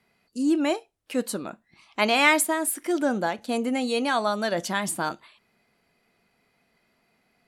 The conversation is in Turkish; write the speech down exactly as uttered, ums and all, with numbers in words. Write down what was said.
İyi mi, kötü mü? Yani eğer sen sıkıldığında kendine yeni alanlar açarsan,